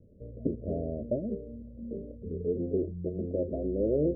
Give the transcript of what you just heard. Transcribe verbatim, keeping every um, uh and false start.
Kita apa? Untuk peningkatannya